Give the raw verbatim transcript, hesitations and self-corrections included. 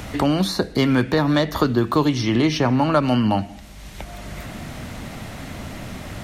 réponse et me permettre de corriger légèrement l'amendement.